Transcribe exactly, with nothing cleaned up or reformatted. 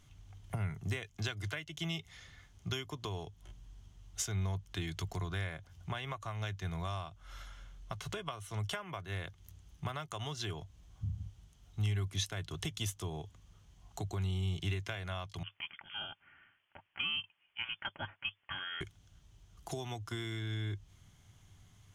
うん、でじゃあ具体的にどういうことをすんのっていうところで、まあ、今考えてるのが、まあ、例えばそのキャンバで、まあ、なんか文字を入力したいと、テキストをここに入れたいなと思って項目